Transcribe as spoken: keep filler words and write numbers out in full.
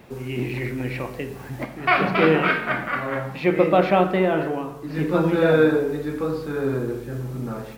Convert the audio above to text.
Je me chantais. Parce que je ne peux pas chanter à joie. Ils ne devaient pas se faire beaucoup de mariage.